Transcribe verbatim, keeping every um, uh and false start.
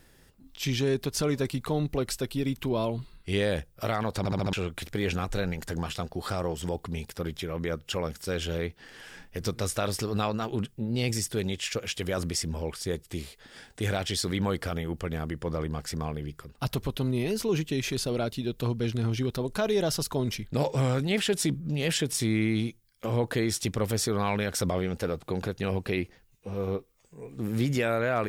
Čiže je to celý taký komplex, taký rituál. Je. Ráno tam, keď prídeš na tréning, tak máš tam kuchárov s vokmi, ktorí ti robia, čo len chceš. Hej. Je to tá starostlivosť. Na, na, neexistuje nič, čo ešte viac by si mohol chcieť. Tí, tí hráči sú vymojkaní úplne, aby podali maximálny výkon. A to potom nie je zložitejšie sa vrátiť do toho bežného života? Lebo kariéra sa skončí. No, nie všetci, nie všetci hokejisti profesionálni, ak sa bavíme teda konkrétne o hokeji, vidia reál,